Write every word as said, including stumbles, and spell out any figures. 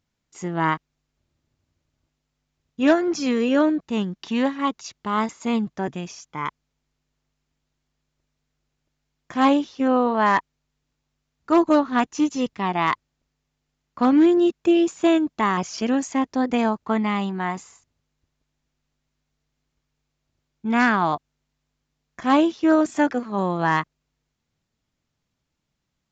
率は よんじゅうよんてんきゅうはちパーセント でした。開票はごごはちじからコミュニティセンター城里で行います。なお、開票速報は